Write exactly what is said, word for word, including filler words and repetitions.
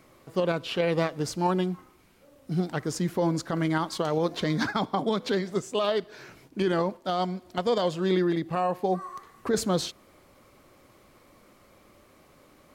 I thought I'd share that this morning. I can see phones coming out, so I won't change. I won't change the slide. You know, um, I thought that was really, really powerful. Christmas